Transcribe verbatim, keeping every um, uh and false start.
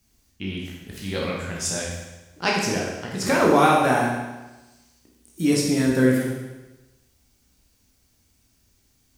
if you get what I'm trying to say. I can see that. I can it's see kind that. of wild that E S P N thirty